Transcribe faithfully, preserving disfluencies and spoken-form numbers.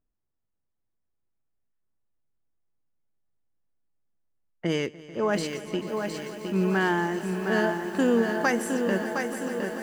É, eu acho que sim, eu acho que sim. Mas, ah, tu quais, ah, quais, ah,